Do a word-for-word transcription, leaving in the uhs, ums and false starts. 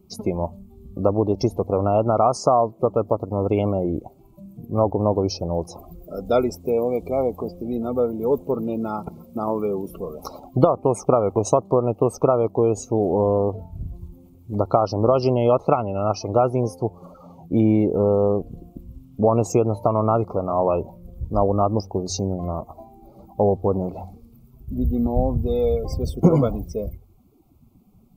koristimo da bude čistokrvna jedna rasa, ali zato je potrebno vrijeme i mnogo, mnogo više novca. Da li ste ove krave koje ste vi nabavili otporne na, na ove uslove? Da, to su krave koje su otporne, to su krave koje su, da kažem, rođene i othranjene na našem gazdinstvu i one su jednostavno navikle na, ovaj, na ovu nadmorsku visinu i na ovo podneblje. Vidimo ovdje sve su čobanice.